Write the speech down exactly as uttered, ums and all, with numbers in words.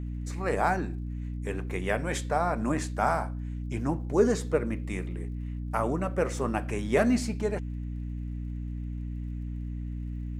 es real. El que ya no está, no está. Y no puedes permitirle a una persona que ya ni siquiera